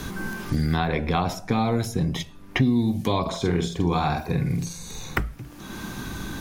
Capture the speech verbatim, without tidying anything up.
Madagascar sent two boxers to Athens.